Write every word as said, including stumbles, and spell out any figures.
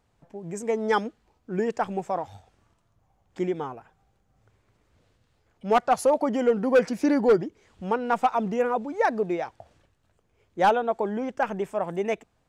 gis nga ñam luy tax mu forox climat la moo tax soo ko jëloon dugal ci frigo bi mën na fa am diiran bu yàgg du yàqu yàlla na ko luy tax di forox di nekk